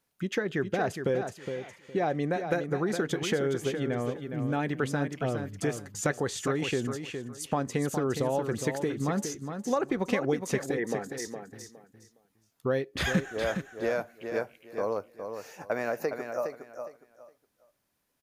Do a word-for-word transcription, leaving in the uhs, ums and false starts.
you tried your, you best, tried your but, best, but yeah, I mean, that, yeah, that, I mean, the, that, research that, the research shows that, you know, that, you know, ninety percent of disk sequestrations spontaneously, spontaneously resolve in six to eight months. months. A lot of people can't wait six to eight months. Right? Right? Yeah, yeah, yeah, yeah, totally, totally. I mean, I think, I mean, I think, uh,